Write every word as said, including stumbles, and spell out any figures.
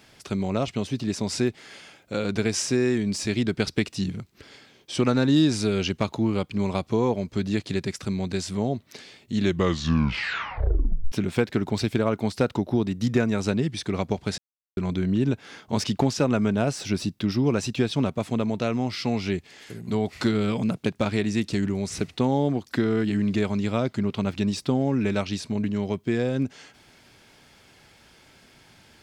extrêmement large. Puis ensuite, il est censé euh, dresser une série de perspectives. Sur l'analyse, euh, j'ai parcouru rapidement le rapport. On peut dire qu'il est extrêmement décevant. Il est basé. C'est le fait que le Conseil fédéral constate qu'au cours des dix dernières années, puisque le rapport précédent de l'an deux mille, en ce qui concerne la menace, je cite toujours, la situation n'a pas fondamentalement changé. Donc euh, on n'a peut-être pas réalisé qu'il y a eu le onze septembre, qu'il y a eu une guerre en Irak, une autre en Afghanistan, l'élargissement de l'Union européenne.